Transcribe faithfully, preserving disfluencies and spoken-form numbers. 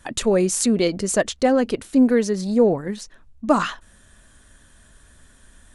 A toy suited to such delicate fingers as yours? Bah!